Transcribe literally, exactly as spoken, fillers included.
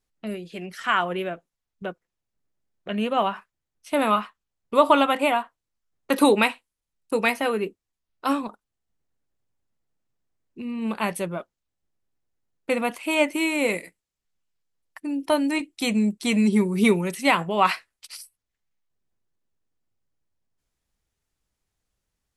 เออเห็นข่าวดีแบบแบบอันนี้เปล่าวะใช่ไหมวะหรือว่าคนละประเทศเหรอแต่ถูกไหมถูกไหมซาอุดิอ้าวอืมอาจจะแบบเป็นประเทศที่ขึ้นต้นด้วยกินกินหิวหิวอะไรทุกอย่างปะวะ